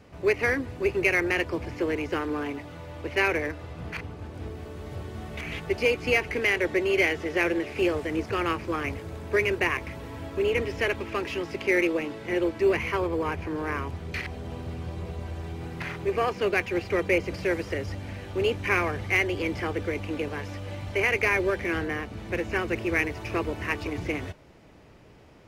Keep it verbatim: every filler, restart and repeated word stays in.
With her, we can get our medical facilities online. Without her... The J T F commander, Benitez, is out in the field and he's gone offline. Bring him back. We need him to set up a functional security wing, and it'll do a hell of a lot for morale. We've also got to restore basic services. We need power and the intel the grid can give us. They had a guy working on that, but it sounds like he ran into trouble patching us in.